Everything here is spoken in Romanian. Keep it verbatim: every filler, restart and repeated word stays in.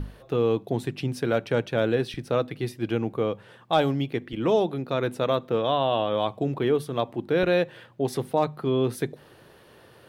consecințele a ceea ce ai ales și îți arată chestii de genul că ai un mic epilog în care îți arată a, acum că eu sunt la putere, o să fac securitate